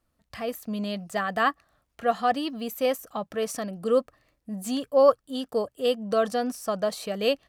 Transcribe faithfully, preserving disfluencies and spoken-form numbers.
अट्ठाइस मिनेट जाँदा प्रहरी विशेष अपरेसन ग्रुप जिओईको एक दर्जन सदस्यले